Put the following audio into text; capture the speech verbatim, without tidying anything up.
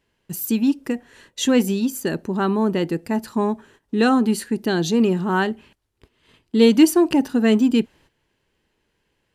civiques choisissent pour un mandat de quatre ans lors du scrutin général les deux cent quatre-vingt-dix députés